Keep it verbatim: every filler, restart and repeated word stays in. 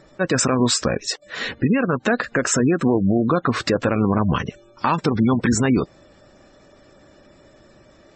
а сразу ставить. Примерно так, как советовал Булгаков в театральном романе. Автор в нем признает: